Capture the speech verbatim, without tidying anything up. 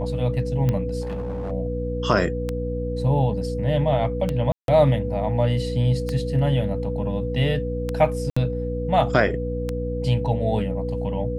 まあ、それが結論なんですけれども、はい。そうですね。まあやっぱりラーメンがあんまり進出してないようなところで、かつ、まあ、はい、人口も多いようなところ